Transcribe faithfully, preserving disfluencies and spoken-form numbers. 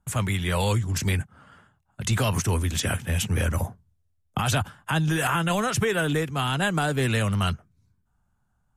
familie over Julesminde. Og de går på stor vildtjagt næsten hvert år. Altså, han, han underspiller lidt, men han er en meget vellavende mand.